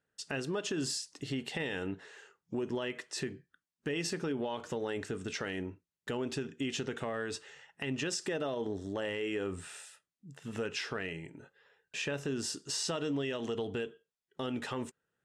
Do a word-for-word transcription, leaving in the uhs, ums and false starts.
as much as he can, would like to basically walk the length of the train, go into each of the cars, and just get a lay of the train. Sheth is suddenly a little bit uncomfortable